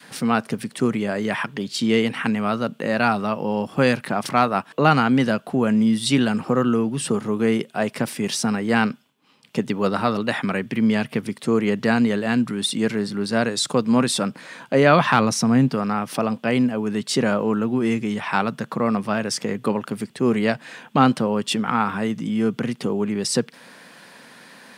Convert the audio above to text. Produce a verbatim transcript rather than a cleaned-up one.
caafimaadka Victoria ayaa xaqiijiyay in xanibaado dheeraada oo heerka afraad ah lana mida kuwa New Zealand hore loogu soo rogay ay ka fiirsanayaan kadib wada hadal dhexmaray Premierka Victoria Daniel Andrews iyo Ra'iisul Wasaare Scott Morrison ayaa waxaa la sameyn doonaa falanqeyn wada jira oo lagu eegayo xaaladda coronavirus ee gobolka Victoria maanta oo Jimco ahayd iyo berrito waliba Sabti